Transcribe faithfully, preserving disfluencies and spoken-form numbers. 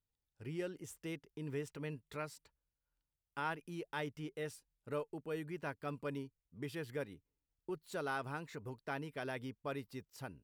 Real estate investment trust, REITs र उपयोगिता company विशेष गरी उच्च लाभांश भुक्तानीका लागि परिचित छन्।